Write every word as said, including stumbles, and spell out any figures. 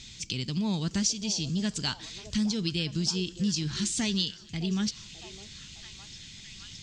ですけれども、私自身にがつが誕生日で無事にじゅうはっさいになりました。